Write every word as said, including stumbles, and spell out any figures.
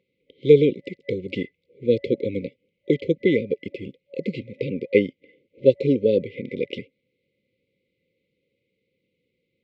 ꯂꯂꯣꯟ ꯏꯇꯤꯛ ꯇꯧꯕꯒꯤ ꯋꯥꯊꯣꯛ ꯑꯃꯅ ꯑꯣꯏꯊꯣꯛꯄ ꯌꯥꯕ ꯏꯊꯤꯜ ꯑꯗꯨꯒꯤ ꯃꯇꯥꯡꯗ ꯑꯩ ꯋꯥꯈꯜ ꯋꯥꯕ ꯍꯦꯟꯒꯠꯂꯛꯂꯤ꯫